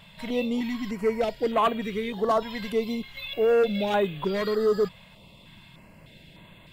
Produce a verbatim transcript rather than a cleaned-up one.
फिर ये नीली भी दिखेगी आपको, लाल भी दिखेगी, गुलाबी भी दिखेगी। ओ माय गॉड, और ये जो